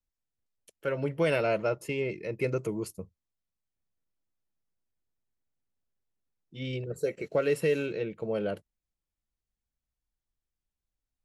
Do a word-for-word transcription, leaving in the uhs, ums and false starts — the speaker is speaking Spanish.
Pero muy buena, la verdad, sí, entiendo tu gusto. Y no sé, ¿qué, cuál es el, el como el arte?